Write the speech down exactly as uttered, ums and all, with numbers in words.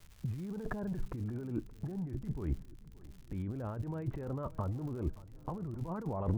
ജീവനക്കാരന്റെ സ്കില്ലുകളിൽ ഞാൻ ഞെട്ടിപ്പോയി. ടീമിൽ ആദ്യമായി ചേർന്ന അന്നു മുതൽ അവൻ ഒരുപാട് വളർന്നു.